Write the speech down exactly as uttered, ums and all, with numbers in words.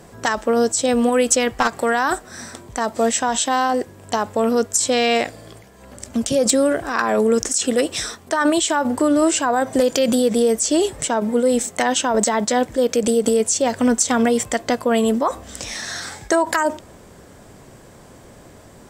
তারপর হচ্ছে মরিচের পাকোড়া, তারপর শসা, তারপর হচ্ছে খেজুর, আর ওগুলো তো ছিলই। তো আমি সবগুলো সবার প্লেটে দিয়ে দিয়েছি, সবগুলো ইফতার সব যার যার প্লেটে দিয়ে দিয়েছি। এখন হচ্ছে আমরা ইফতারটা করে নিব। তো কাল